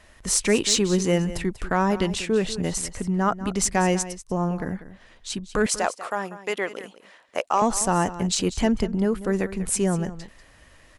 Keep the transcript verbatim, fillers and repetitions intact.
The strait she was in through pride and shrewishness could not be disguised longer. She burst out crying bitterly. They all saw it, and she attempted no further concealment.